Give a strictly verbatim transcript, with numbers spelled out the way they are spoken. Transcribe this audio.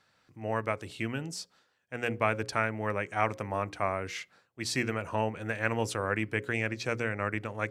more about the humans. And then by the time we're like out at the montage, we see them at home and the animals are already bickering at each other and already don't like